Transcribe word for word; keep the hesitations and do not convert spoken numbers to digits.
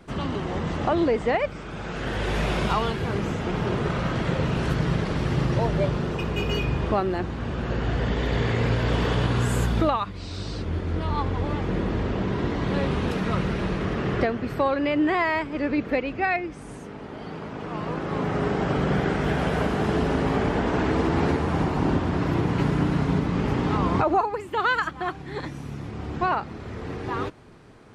A lizard? I want to come see. Or this. Go on then. Splosh. No, don't be falling in there. It'll be pretty gross. Oh, what was that? What?